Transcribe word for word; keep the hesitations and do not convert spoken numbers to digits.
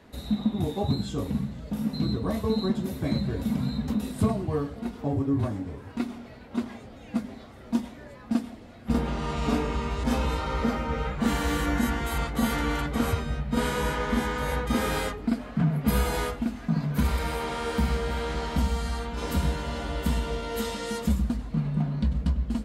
We'll open the show with the Rainbow Regiment Fanfare, Somewhere Over the Rainbow.